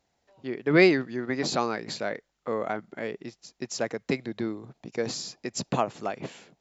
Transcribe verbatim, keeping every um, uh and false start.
You, the way you, you make it sound like it's like, oh, I'm I, it's it's like a thing to do because it's part of life.